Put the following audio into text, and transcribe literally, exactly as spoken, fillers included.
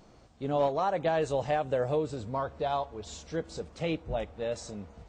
You know, a lot of guys will have their hoses marked out with strips of tape like this, and